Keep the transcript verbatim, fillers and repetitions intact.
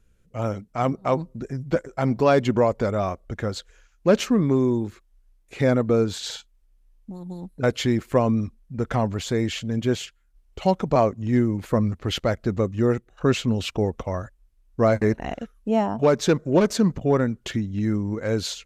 Uh, I'm, I'm, I'm glad you brought that up, because let's remove cannabis, mm-hmm. Dutchie, from the conversation and just talk about you from the perspective of your personal scorecard, right? Okay. Yeah. What's what's important to you as